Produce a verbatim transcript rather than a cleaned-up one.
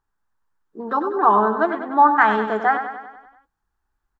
Đúng rồi, với lại môn này người ta